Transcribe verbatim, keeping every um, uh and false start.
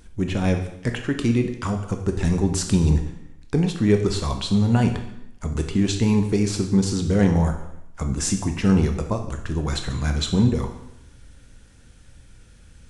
which I have extricated out of the tangled skein, the mystery of the sobs in the night, of the tear-stained face of Missus Barrymore, of the secret journey of the butler to the western lattice window.